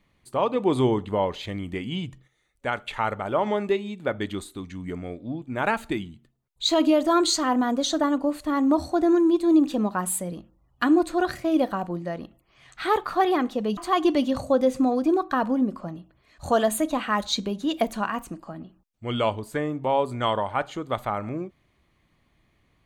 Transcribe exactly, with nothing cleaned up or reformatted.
استاد بزرگوار شنیده اید در کربلا مانده اید و به جستجوی موعود نرفته اید. شاگردام شرمنده شدن و گفتن ما خودمون میدونیم که مقصریم، اما تو رو خیلی قبول داریم. هر کاری هم که بگی، تو اگه بگی خودت موعودی ما قبول میکنیم. خلاصه که هر چی بگی اطاعت میکنیم. ملا حسین باز ناراحت شد و فرمود